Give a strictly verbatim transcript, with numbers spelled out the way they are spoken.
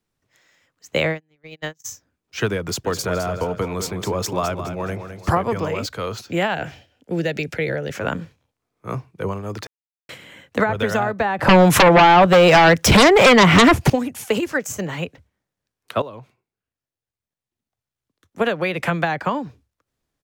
was there in the arenas. Sure, they had the Sportsnet app open, listening to us live in the morning. Probably on the West Coast. Yeah, ooh, that'd be pretty early for them. Well, they want to know the. T- the Raptors are back home for a while. They are ten and a half point favorites tonight. Hello. What a way to come back home.